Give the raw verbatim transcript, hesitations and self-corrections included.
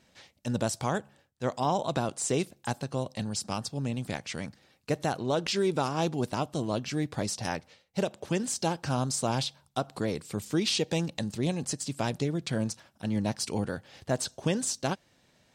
And the best part? They're all about safe, ethical, and responsible manufacturing. Get that luxury vibe without the luxury price tag. Hit up quince.com slash upgrade for free shipping and three sixty-five day returns on your next order. That's quince.